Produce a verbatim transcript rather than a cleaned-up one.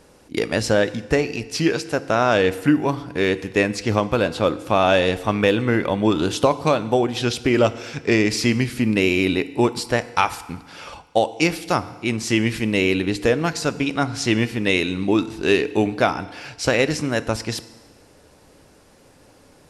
Jamen altså, i dag tirsdag, der øh, flyver øh, det danske håndboldlandshold fra, øh, fra Malmø og mod øh, Stockholm, hvor de så spiller øh, semifinale onsdag aften. Og efter en semifinale, hvis Danmark så vinder semifinalen mod øh, Ungarn, så er det sådan, at der skal